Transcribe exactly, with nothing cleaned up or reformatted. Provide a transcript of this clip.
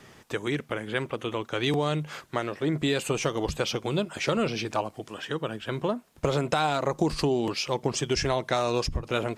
Teuir, per exemple, tot el que diuen, manos limpies, tot això que vostès secunden, això no és agitar la població, per exemple? Presentar recursos al Constitucional cada dos per tres en